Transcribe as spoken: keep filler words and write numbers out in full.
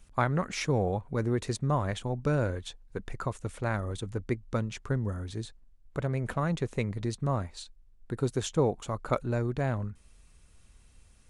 I am not sure whether it is mice or birds that pick off the flowers of the big bunch primroses, but I'm inclined to think it is mice, because the stalks are cut low down.